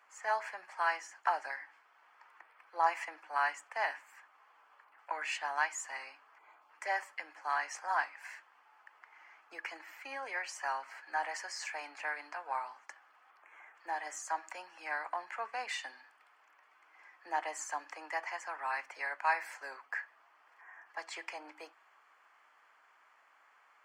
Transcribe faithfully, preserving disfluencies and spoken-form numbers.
Self implies other. Life implies death. Or shall I say, death implies life. You can feel yourself not as a stranger in the world, not as something here on probation, not as something that has arrived here by fluke, but you can be